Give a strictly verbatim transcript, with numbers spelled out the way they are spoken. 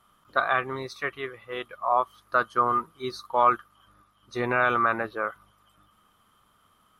The administrative head of the zone is called General Manager.